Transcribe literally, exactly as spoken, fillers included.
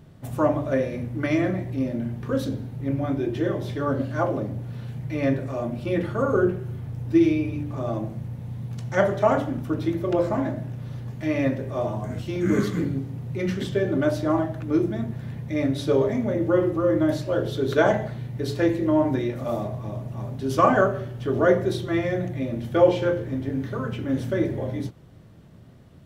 from a man in prison in one of the jails here in Abilene. And um, he had heard the um, advertisement for Tikva L'chaim. And uh, he was in, interested in the Messianic movement. And so anyway, he wrote a very nice letter. So Zach has taken on the uh, uh, uh, desire to write this man and fellowship and to encourage him in his faith while he's